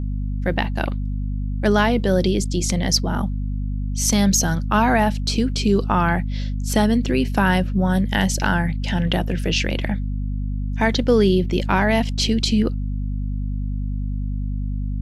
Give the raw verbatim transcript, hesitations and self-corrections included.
Rebecca. Reliability is decent as well. Samsung R F two two R seven three five one S R counter depth refrigerator. Hard to believe the R F two two